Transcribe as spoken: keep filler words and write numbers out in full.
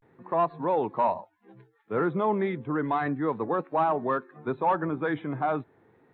Across roll call. There is no need to remind you of the worthwhile work this organization has